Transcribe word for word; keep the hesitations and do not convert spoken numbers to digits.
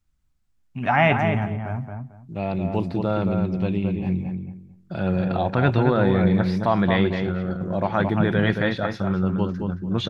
عادي يعني، فاهم. لا البولت ده بالنسبة لي يعني آه، أعتقد هو يعني نفس طعم العيش. آه، أروح أجيب لي رغيف عيش أحسن من البولت ده، ملوش